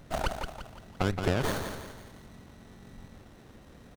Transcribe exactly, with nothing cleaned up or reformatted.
I guess.